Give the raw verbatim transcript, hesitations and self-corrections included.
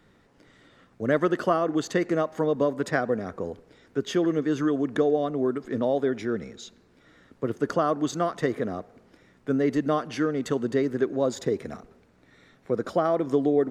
Whenever the cloud was taken up from above the tabernacle, the children of Israel would go onward in all their journeys. But if the cloud was not taken up, then they did not journey till the day that it was taken up. For the cloud of the Lord